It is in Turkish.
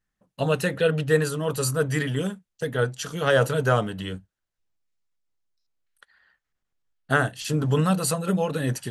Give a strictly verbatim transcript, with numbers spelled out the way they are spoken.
Ama tekrar bir denizin ortasında diriliyor. Tekrar çıkıyor, hayatına devam ediyor. Ha, şimdi bunlar da sanırım oradan